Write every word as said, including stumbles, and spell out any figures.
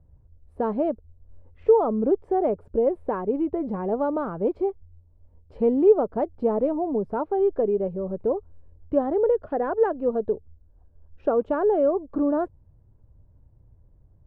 સાહેબ, શું અમૃતસર એક્સપ્રેસ સારી રીતે જાળવવામાં આવે છે? છેલ્લી વખત જ્યારે હું મુસાફરી કરી રહ્યો હતો ત્યારે મને ખરાબ લાગ્યું હતું. શૌચાલયો ઘૃણા